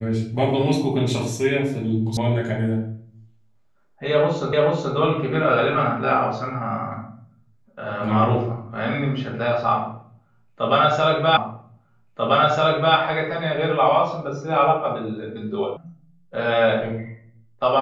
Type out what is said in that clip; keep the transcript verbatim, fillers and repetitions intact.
ماشي، برضه موسكو كان شخصية في اللي بقول لك عليه ده. هي بص هي بص الدول الكبيرة غالبا هتلاقي عواصمها آه، اه. معروفة، فاهمني، مش هتلاقيها صعبة. طب أنا أسألك بقى طب أنا أسألك بقى حاجة تانية غير العواصم، بس ليها علاقة بال- بالدول. آه، طبعا